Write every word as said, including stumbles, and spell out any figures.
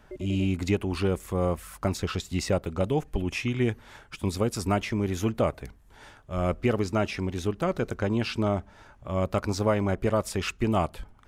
и где-то уже в, в конце шестидесятых годов получили, что называется, значимые результаты. Первый значимый результат — это, конечно, так называемая операция «Шпинат»,